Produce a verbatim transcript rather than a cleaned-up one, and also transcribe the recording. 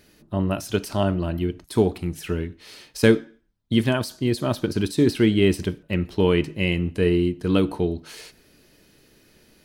on that sort of timeline you were talking through. So you've now, you've now spent sort of two or three years sort of employed in the, the local